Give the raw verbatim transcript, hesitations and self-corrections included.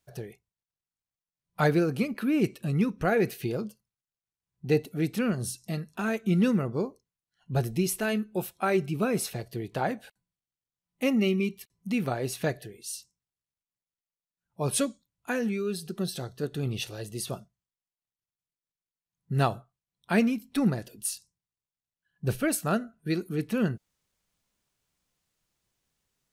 I will again create a new private field that returns an IEnumerable, but this time of iDeviceFactory type, and name it DeviceFactories. Also, I'll use the constructor to initialize this one. Now, I need two methods. The first one will return